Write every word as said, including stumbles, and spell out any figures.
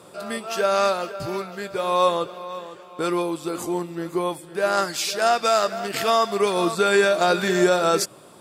میکرد پول میداد به روزه خون میگفت ده شبم میخوام روزه علی است.